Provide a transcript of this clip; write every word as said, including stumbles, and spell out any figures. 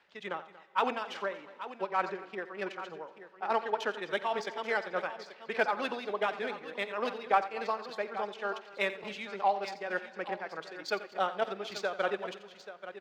Kid you not. I would not trade what God is doing here for any other church in the world. I don't care what church it is. They call me and say, come here. I say, no thanks. Because I really believe in what God's doing here. And I really believe God's hand is on us, His favor is on this church, and He's using all of us together to make an impact on our city. So, uh, enough of the mushy stuff, but I did want to